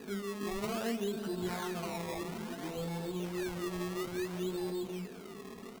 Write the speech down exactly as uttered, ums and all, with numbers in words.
مالك يوم الدين.